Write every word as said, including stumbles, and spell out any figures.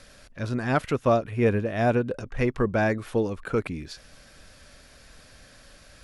As an afterthought, he had added a paper bag full of cookies.